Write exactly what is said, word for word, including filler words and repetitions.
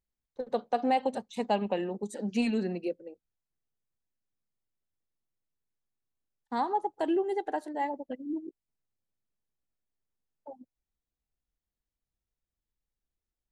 तो तब तक मैं कुछ अच्छे कर्म कर लूं, कुछ जी लूं जिंदगी अपनी। हाँ मतलब कर लूंगी, जब पता चल जाएगा तो कर ही लूंगी।